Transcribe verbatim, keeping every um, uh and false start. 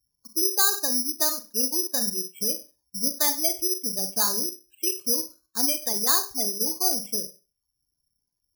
સીતા સંગીતમ એવું સંગીત છે જે પહેલેથી જ રચાયું, શીખ્યું અને તૈયાર થયેલું હોય છે.